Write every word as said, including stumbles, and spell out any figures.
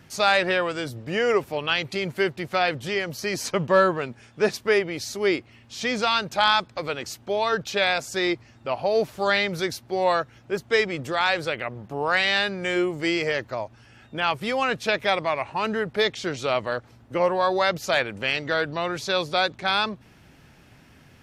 Side here with this beautiful nineteen fifty-five G M C Suburban. This baby's sweet. She's on top of an Explorer chassis. The whole frame's Explorer. This baby drives like a brand new vehicle. Now, if you want to check out about a hundred pictures of her, go to our website at vanguard motor sales dot com.